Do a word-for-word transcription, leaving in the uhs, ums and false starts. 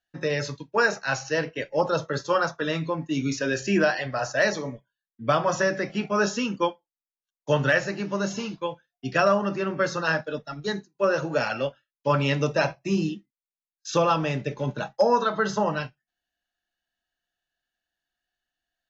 De eso, tú puedes hacer que otras personas peleen contigo y se decida en base a eso, como vamos a hacer este equipo de cinco contra ese equipo de cinco y cada uno tiene un personaje, pero también tú puedes jugarlo poniéndote a ti solamente contra otra persona